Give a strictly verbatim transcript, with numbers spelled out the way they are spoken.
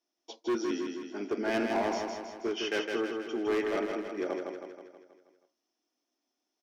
dizzy, and the man asks the shepherd to wait until the other.